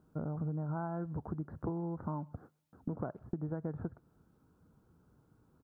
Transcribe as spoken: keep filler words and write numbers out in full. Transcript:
euh, en général, beaucoup d'expos. Enfin, donc ouais, c'est déjà quelque chose